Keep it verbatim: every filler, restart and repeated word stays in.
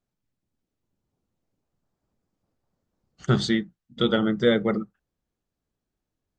Sí, totalmente de acuerdo.